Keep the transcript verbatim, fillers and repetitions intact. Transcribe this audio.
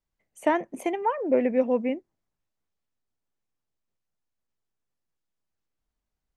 Sen senin var mı böyle bir hobin?